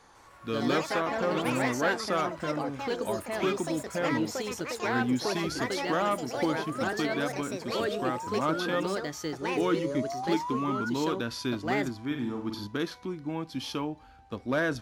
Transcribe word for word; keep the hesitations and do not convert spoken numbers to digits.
The, the left side panel and the right side panel are clickable panels. When you see subscribe, when you see subscribe of course you can click that button to subscribe to my channel, or you can click the one below it that says latest video, which is basically going to show the last